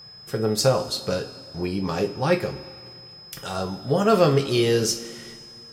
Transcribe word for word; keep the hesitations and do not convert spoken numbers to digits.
for themselves, but we might like them. Um, one of them is